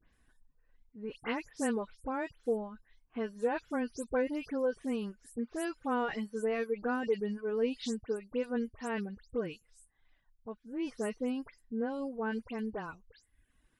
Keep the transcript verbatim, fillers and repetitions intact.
The axiom of Part four has reference to particular things insofar as they are regarded in relation to a given time and place. Of this, I think, no one can doubt.